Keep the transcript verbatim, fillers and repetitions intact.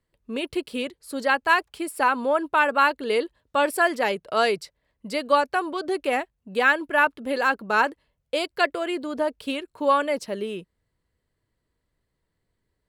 मिठखीर सुजाताक खिस्सा मोन पाड़बाक लेल परसल जाइत अछि, जे गौतम बुद्धकेँ ज्ञान प्राप्त भेलाक बाद एक कटोरी दूधक खीर खुऔने छलीह।